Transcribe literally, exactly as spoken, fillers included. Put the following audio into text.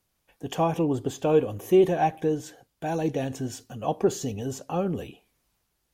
The title was bestowed on theatre actors, ballet dancers and opera singers only.